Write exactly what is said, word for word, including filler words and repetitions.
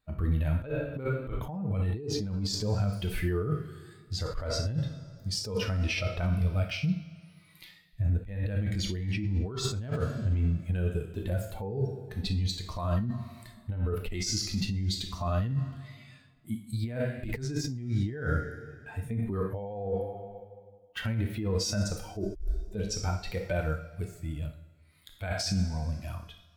uh, bring you down. But, but, but calling what it is, you know, we still have De Fuhrer as our president. He's still trying to shut down the election. And the pandemic is raging worse than ever. I mean, you know, the, the death toll continues to climb. The number of cases continues to climb. Yet, because it's a new year, I think we're all trying to feel a sense of hope that it's about to get better with the uh, vaccine rolling out.